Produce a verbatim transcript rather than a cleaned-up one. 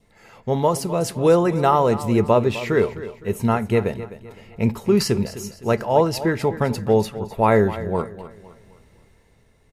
While most of us will acknowledge the above is true, it's not given. Inclusiveness, like all the spiritual principles, requires work.